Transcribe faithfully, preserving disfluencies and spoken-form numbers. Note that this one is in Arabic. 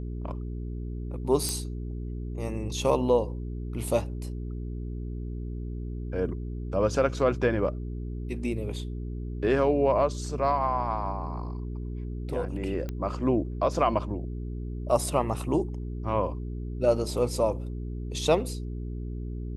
بص، يعني ان شاء الله الفهد. حلو. طب اسالك سؤال تاني بقى. اديني يا باشا. ايه هو اسرع طائر. يعني مخلوق، اسرع مخلوق؟ اسرع مخلوق. اه. لا ده سؤال صعب. الشمس.